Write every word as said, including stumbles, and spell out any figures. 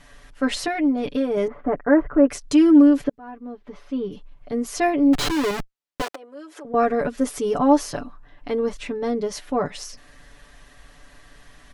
For certain it is that earthquakes do move the bottom of the sea, and certain, too, that they move the water of the sea also, and with tremendous force.